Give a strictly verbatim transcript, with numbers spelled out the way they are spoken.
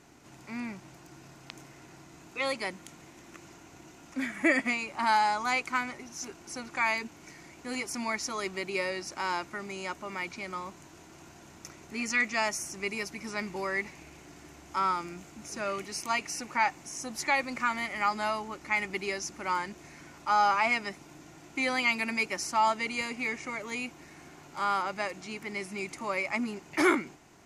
Mmm. Really good. Alright, uh, like, comment, subscribe. You'll get some more silly videos uh, for me up on my channel. These are just videos because I'm bored. Um, so just like, subscribe, subscribe and comment, and I'll know what kind of videos to put on. Uh, I have a feeling I'm going to make a Saw video here shortly uh, about Jeep and his new toy. I mean...